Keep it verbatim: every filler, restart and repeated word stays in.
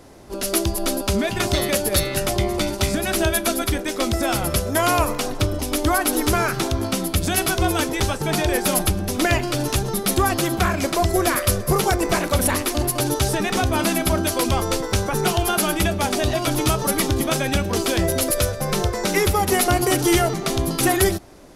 Maître Sokete, je ne savais pas que tu étais comme ça. Non, toi tu mens. Je ne peux pas mentir parce que j'ai raison. Mais toi tu parles beaucoup là. Pourquoi tu parles comme ça? Ce n'est pas parler n'importe comment. Parce qu'on m'a vendu le parcelle et que tu m'as promis que tu vas gagner le procès. Il faut demander Guillaume. C'est lui.